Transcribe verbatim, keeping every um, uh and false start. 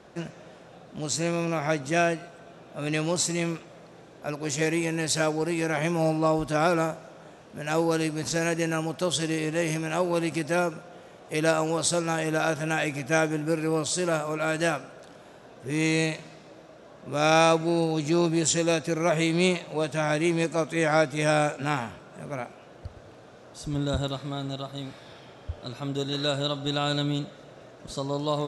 مسلم بن حجاج بن مسلم القشيري النسابوري رحمه الله تعالى من أول بسندنا المتصل إليه من أول كتاب إلى أن وصلنا إلى أثناء كتاب البر والصلة والآداب في باب وجوب صلة الرحم وتحريم قطيعتها. نعم اقرأ. بسم الله الرحمن الرحيم. الحمد لله رب العالمين، وصلى الله